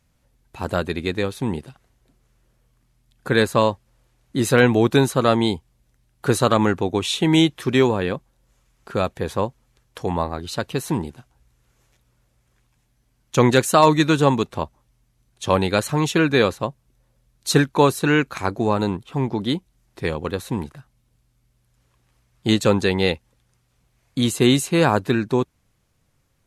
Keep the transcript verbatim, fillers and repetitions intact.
받아들이게 되었습니다. 그래서 이스라엘 모든 사람이 그 사람을 보고 심히 두려워하여 그 앞에서 도망하기 시작했습니다. 정작 싸우기도 전부터 전의가 상실되어서 질 것을 각오하는 형국이 되어버렸습니다. 이 전쟁에 이새의 세 아들도